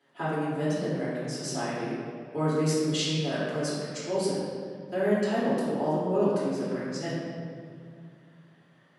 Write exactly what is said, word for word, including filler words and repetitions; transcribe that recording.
having invented American society, or is basically a machine that at present controls it, they're entitled to all the royalties it brings in.